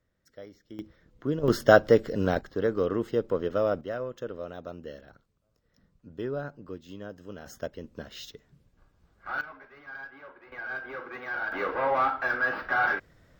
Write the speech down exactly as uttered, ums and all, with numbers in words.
Biskajskiej płynął statek, na którego rufie powiewała biało-czerwona bandera. Była godzina dwunasta piętnaście.